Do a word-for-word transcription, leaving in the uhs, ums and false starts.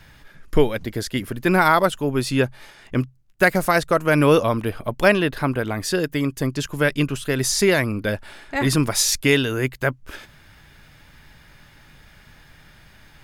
på, at det kan ske. Fordi den her arbejdsgruppe siger, jamen, der kan faktisk godt være noget om det. Oprindeligt ham, der lancerede ideen, tænkte, det skulle være industrialiseringen, der, ja. der ligesom var skældet, ikke? Der